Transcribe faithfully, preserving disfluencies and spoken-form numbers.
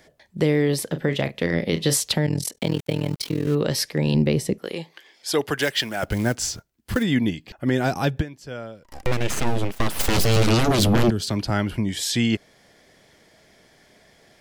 there's a projector. It just turns anything into a screen, basically. So projection mapping, that's pretty unique. I mean, I, I've been to many films and festivals, and you always wonder sometimes when you see